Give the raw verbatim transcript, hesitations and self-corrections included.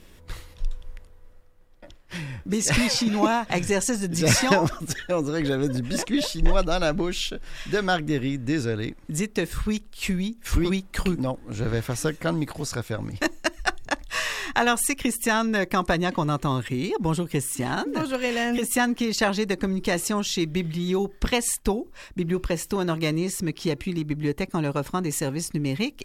Biscuit chinois, exercice de diction. On dirait que j'avais du biscuit chinois dans la bouche de Marc Derry. Désolé. Dites fruits cuits, fruits, fruits crus. Non, je vais faire ça quand le micro sera fermé. Alors, c'est Christiane Campagna qu'on entend rire. Bonjour, Christiane. Bonjour, Hélène. Christiane qui est chargée de communication chez Biblio Presto. Biblio Presto, un organisme qui appuie les bibliothèques en leur offrant des services numériques.